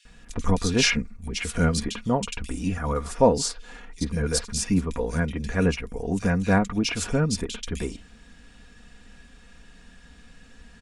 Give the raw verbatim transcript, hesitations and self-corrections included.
The proposition, which affirms it not to be, however false, is no less conceivable and intelligible than that which affirms it to be.